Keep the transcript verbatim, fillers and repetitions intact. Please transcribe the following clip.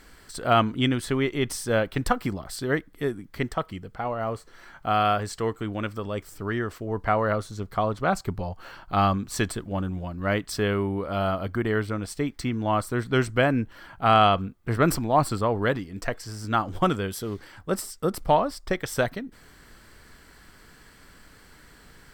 Um, you know, so it, it's uh, Kentucky lost, right? Kentucky, the powerhouse, uh, historically one of the like three or four powerhouses of college basketball, um, sits at one and one, right? So uh, a good Arizona State team lost. There's there's been um, there's been some losses already, and Texas is not one of those. So let's let's pause, take a second.